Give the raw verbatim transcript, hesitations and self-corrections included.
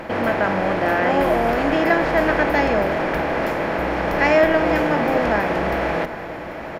Mata mo, Day. Oo, hindi lang siya nakatayo. Ayaw lang niyang mabuhay.